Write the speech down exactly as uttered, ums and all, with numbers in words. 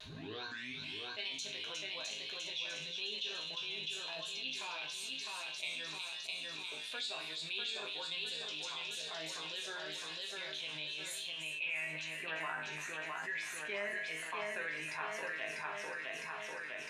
than it typically would, because your major organs of detox, detox, and your and your first of all, your major organs of detox are your liver, your kidneys, your kidneys, and your lungs. Your lungs. Your skin is also a detox organ. Detox organ. Detox organ.